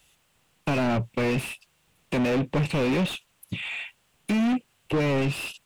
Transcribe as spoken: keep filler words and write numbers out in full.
para pues tener el puesto de Dios. Y pues